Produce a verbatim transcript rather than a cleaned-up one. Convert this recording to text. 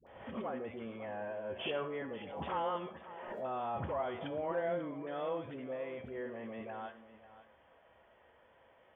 Somebody making a show here, maybe Tom, uh, Bryce Warner, who knows, he may appear, may, may not.